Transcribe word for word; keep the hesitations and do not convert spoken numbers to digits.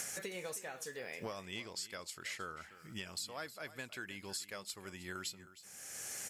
what the Eagle Scouts are doing. Well, and the Eagle Scouts for sure. You know, so I've I've mentored Eagle Scouts over the years, and